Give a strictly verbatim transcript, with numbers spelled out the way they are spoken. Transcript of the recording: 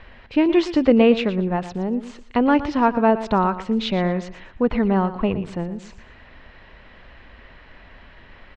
She understood the nature of investments and liked to talk about stocks and shares with her male acquaintances.